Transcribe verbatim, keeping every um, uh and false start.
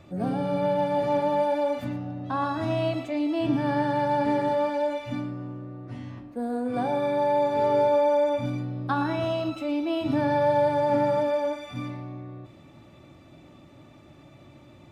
Love, I'm dreaming of the love I'm dreaming of.